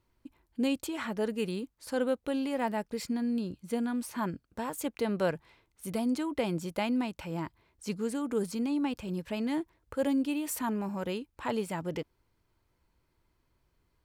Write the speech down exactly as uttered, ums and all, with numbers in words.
नैथि हादोरगिरि सर्वपल्ली राधाकृष्णननि जोनोम सान बा सेप्टेम्बर जिदाइनजौ दाइनजिदाइन मायथाइया जिगुजौ द'जिनै मायथाइनिफ्रायनो फोरोंगिरि सान महरै फालिजाबोदों।